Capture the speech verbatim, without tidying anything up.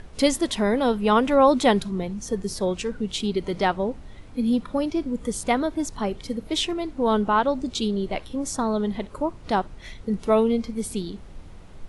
"'Tis the turn of yonder old gentleman," said the soldier who cheated the devil, and he pointed with the stem of his pipe to the fisherman who unbottled the genie that King Solomon had corked up and thrown into the sea.